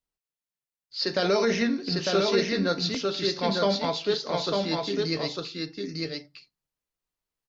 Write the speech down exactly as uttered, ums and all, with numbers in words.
C'est à l'origine une société nautique qui se transforme ensuite en société lyrique.